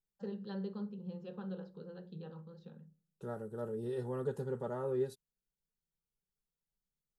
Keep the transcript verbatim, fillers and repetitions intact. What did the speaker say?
hacer el plan de contingencia cuando las cosas aquí ya no funcionen. Claro, claro. Y es bueno que estés preparado y eso.